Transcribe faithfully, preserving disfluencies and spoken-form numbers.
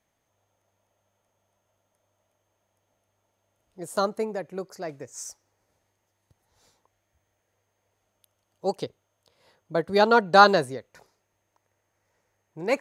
is something that looks like this. Okay. But we are not done as yet. Next